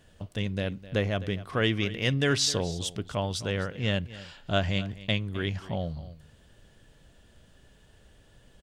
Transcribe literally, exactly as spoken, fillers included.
something that they have been craving in their souls because they are in a hang- angry home.